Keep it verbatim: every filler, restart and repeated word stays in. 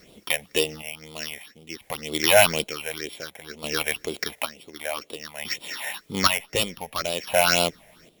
que teñen máis disponibilidade, moitos deles, aqueles maiores, pois que están xubilados, teñen máis máis tempo para esa